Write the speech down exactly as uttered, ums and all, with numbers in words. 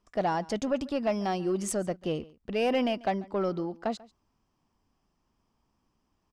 ತರ ಚಟುವಟಿಕೆಗಳನ್ನ ಯೋಜಿಸೋದಕ್ಕೆ ಪ್ರೇರಣೆ ಕಂಡ್ಕೊಳ್ಳೋದು ಕಷ್ಟ.